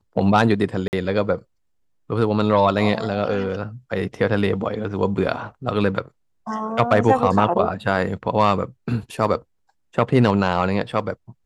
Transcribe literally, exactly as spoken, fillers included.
ผมบ้านอยู่ติดทะเลแล้วก็แบบรู้สึกว่ามันร้อนอะไรอ๋อเงี้ยแล้วก็เออไปเที่ยวทะเลบ่อยก็รู้สึกว่าเบื่อเราก็เลยแบบอ๋อชอบไปภูเขาชอบภูเขามากกว่าใช่เพราะว่าแบบชอบแบบชอบที่หนาวๆอะไรเงี้ยชอบแบบ